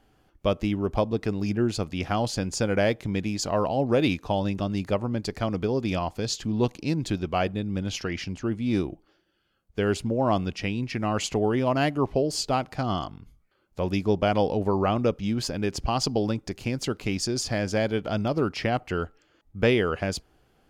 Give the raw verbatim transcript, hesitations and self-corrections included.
But the Republican leaders of the House and Senate Ag committees are already calling on the Government Accountability Office to look into the Biden administration's review. There's more on the change in our story on agripulse dot com. The legal battle over Roundup use and its possible link to cancer cases has added another chapter. Bayer has